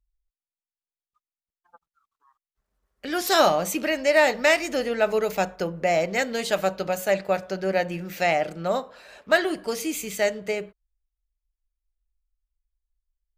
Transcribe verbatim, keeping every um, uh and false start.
Lo so, si prenderà il merito di un lavoro fatto bene, a noi ci ha fatto passare il quarto d'ora d'inferno, ma lui così si sente.